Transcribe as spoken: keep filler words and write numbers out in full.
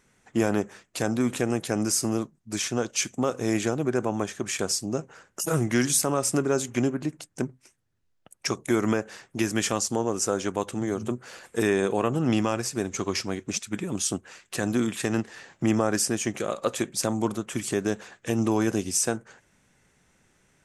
Yani kendi ülkenden kendi sınır dışına çıkma heyecanı bile bambaşka bir şey aslında. Gürcistan'a aslında birazcık günübirlik gittim. Çok görme, gezme şansım olmadı. Sadece Batum'u gördüm. Ee, oranın mimarisi benim çok hoşuma gitmişti, biliyor musun? Kendi ülkenin mimarisine, çünkü atıyorum sen burada Türkiye'de en doğuya da gitsen